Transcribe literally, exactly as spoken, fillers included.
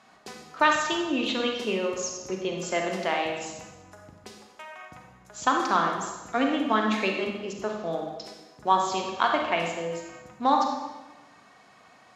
Crusting usually heals within seven days. Sometimes only one treatment is performed, whilst in other cases, multiple